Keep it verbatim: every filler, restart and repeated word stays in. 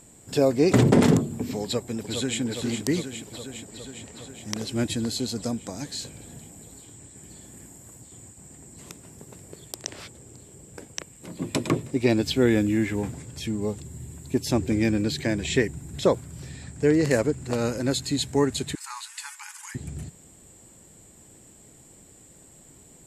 Tailgate folds up into position if need be. And as mentioned, this is a dump box. Again, it's very unusual to uh, get something in in this kind of shape. So, there you have it. Uh, an S T Sport. It's a two thousand ten, by the way.